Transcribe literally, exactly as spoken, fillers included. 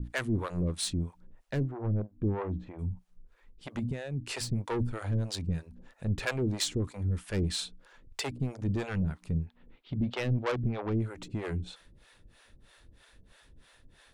Everyone loves you. Everyone adores you. He began kissing both her hands again and tenderly stroking her face. Taking the dinner napkin, he began wiping away her tears.